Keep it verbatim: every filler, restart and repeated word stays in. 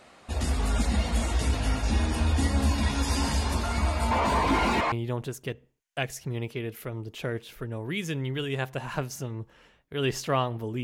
You don't just get excommunicated from the church for no reason. You really have to have some really strong beliefs.